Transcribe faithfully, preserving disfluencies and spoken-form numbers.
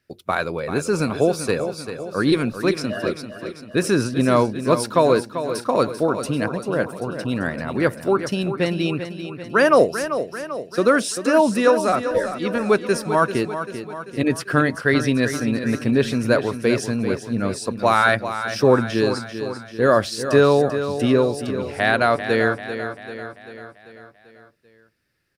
by the way. This isn't wholesale or even flicks and flicks. This is, you know, let's call it, let's call it fourteen. I think we're at fourteen right now. We have fourteen pending rentals. So there's still deals out there, even with this market in its current craziness and, and the conditions that we're facing with, you know, supply shortages. There are still deals to be had out there.